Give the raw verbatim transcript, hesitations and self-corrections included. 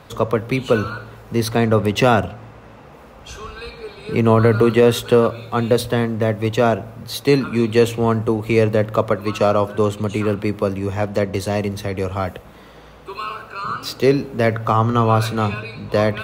kapat people this kind of vichar in order to just uh, understand that vichar. Still you just want to hear that kapat vichar of those material people. You have that desire inside your heart. Still that kamna vasana, that